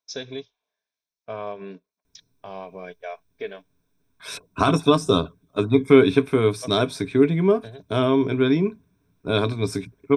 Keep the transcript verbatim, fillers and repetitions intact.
tatsächlich. Ähm, aber ja, genau. Hartes Pflaster. Also ich habe für, ich hab für Okay. Snipe Security gemacht Mhm. ähm, in Berlin. Äh, hatte eine Security